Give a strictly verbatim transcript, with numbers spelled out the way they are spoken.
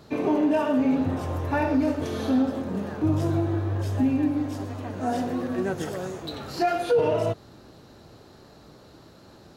梦到你还有什么不明白？想说。